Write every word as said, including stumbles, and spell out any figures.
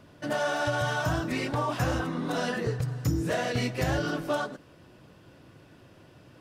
بمحمد ذلك الفضل